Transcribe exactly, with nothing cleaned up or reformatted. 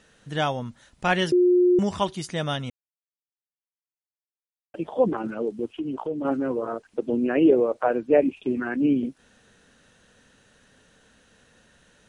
دراوم پارێز و خەڵکی سلێمانی خۆمانەوە بۆچوونی خۆمانەوە بە دڵنیاییەوە پارێزیاری سلێمانی